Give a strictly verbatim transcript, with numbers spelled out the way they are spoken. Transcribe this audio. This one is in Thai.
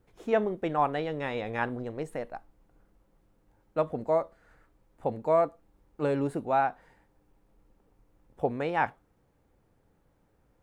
เฮียมึงไปนอนได้ยังไงอ่ะงานมึงยังไม่เสร็จอ่ะแล้วผมก็ผมก็เลยรู้สึกว่าผมไม่อยาก